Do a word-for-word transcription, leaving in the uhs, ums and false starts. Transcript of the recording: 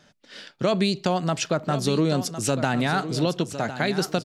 Robi to na przykład nadzorując to, na przykład zadania nadzorując z lotu ptaka zadania, i dostarczając